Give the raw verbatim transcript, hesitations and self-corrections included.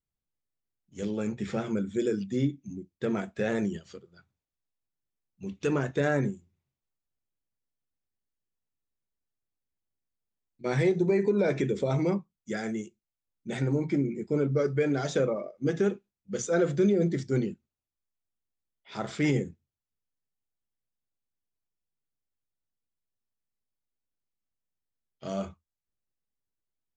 يلا انت فاهم الفلل دي مجتمع تاني يا فردان. مجتمع تاني. ما هي دبي كلها كده فاهمة يعني. نحن ممكن يكون البعد بيننا عشرة متر، بس انا في دنيا وانت في دنيا. حرفيا. اه.